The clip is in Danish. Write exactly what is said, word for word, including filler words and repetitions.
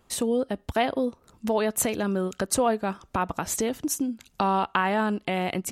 episode af Brevet, hvor jeg taler med retoriker Barbara Steffensen og ejeren af